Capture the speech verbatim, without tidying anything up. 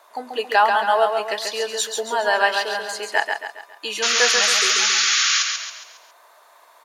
complicar una nova aplicació d'escuma de baixa densitat i juntes més fines.